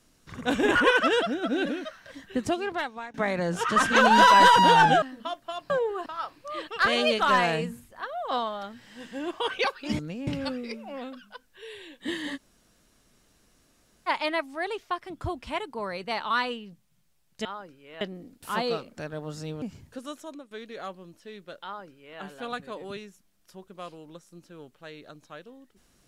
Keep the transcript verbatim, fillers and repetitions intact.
They're talking about vibrators. Just so you guys know. Pop, pop, pop. There you guys. Go. Oh. And a really fucking cool category that I. Oh yeah. And I forgot that it was even because it's on the Voodoo album too. But oh yeah, I, I feel like Voodoo. I always talk about or listen to or play Untitled.